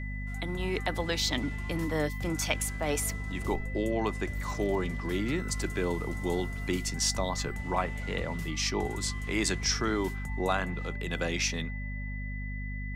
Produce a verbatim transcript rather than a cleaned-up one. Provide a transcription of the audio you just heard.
a new evolution in the fintech space. You've got all of the core ingredients to build a world-beating startup right here on these shores. It is a true land of innovation.